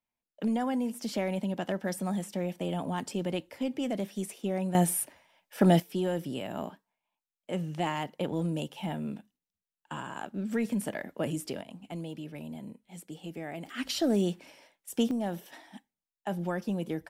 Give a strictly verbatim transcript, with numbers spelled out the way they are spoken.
No one needs to share anything about their personal history if they don't want to, but it could be that if he's hearing this from a few of you, that it will make him uh, reconsider what he's doing and maybe rein in his behavior. And actually, speaking of of working with your